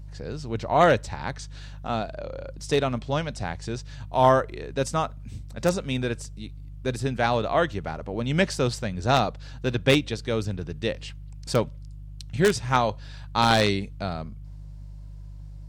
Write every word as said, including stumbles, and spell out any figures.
taxes, which are a tax, uh, state unemployment taxes are. That's not. It doesn't mean that it's that it's invalid to argue about it. But when you mix those things up, the debate just goes into the ditch. So here's how I um,